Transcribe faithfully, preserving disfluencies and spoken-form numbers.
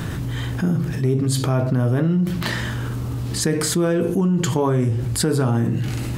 Lebenspartnerin sexuell untreu zu sein.